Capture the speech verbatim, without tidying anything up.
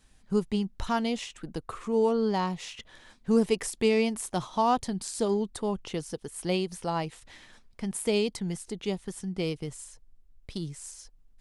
who have been punished with the cruel lash, who have experienced the heart and soul tortures of a slave's life, can say to Mister Jefferson Davis, peace.